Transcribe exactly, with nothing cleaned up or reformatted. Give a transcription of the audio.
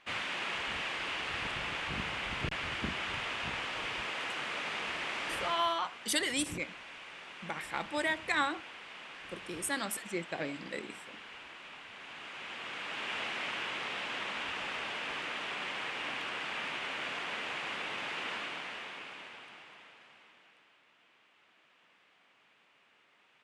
Yo le dije, baja por acá, porque esa no sé si está bien, le dije.